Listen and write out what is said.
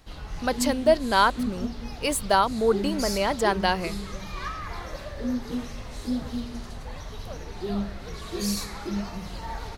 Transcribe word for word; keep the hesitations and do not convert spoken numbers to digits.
ਮਛੰਦਰ ਨਾਥ ਨੂੰ ਇਸ ਦਾ ਮੋਢੀ ਮੰਨਿਆ ਜਾਂਦਾ ਹੈ।